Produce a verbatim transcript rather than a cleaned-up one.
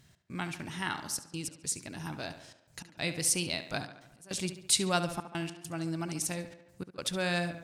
management house. He's obviously going to have a kind of oversee it, but it's actually two other fund managers running the money. So we've got to a